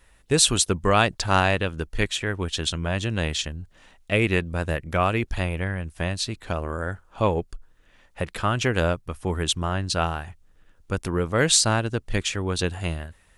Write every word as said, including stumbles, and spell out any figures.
This was the bright tide of the picture which his imagination, aided by that gaudy painter and fancy colorer, Hope, had conjured up before his mind's eye. But the reverse side of the picture was at hand.